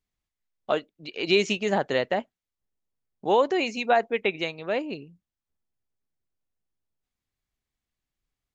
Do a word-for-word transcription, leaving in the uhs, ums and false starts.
और ये इसी के साथ रहता है, वो तो इसी बात पे टिक जाएंगे भाई।